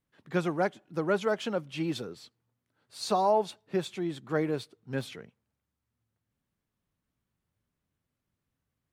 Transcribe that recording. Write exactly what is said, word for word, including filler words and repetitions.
Because the resurrection of Jesus solves history's greatest mystery.